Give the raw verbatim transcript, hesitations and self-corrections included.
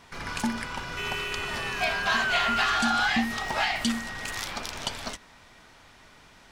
El patriarcado es un juez.